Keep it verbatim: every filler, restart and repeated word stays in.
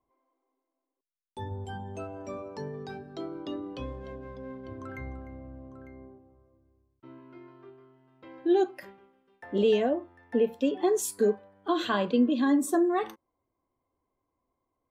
Look, Leo, Lifty and Scoop are hiding behind some racks.